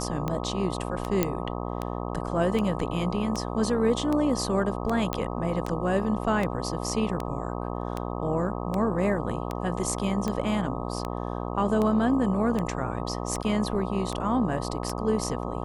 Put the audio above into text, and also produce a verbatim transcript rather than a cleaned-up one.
not so much used for food. The clothing of the Indians was originally a sort of blanket made of the woven fibers of cedar bark, or, more rarely, of the skins of animals, although among the northern tribes, skins were used almost exclusively.